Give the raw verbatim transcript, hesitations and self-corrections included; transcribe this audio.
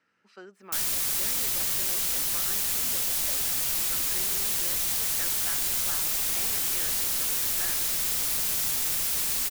Foods Market. They're your destination for untreatable foods, from premium goods to soap, stock, and flowers, and irresistible desserts.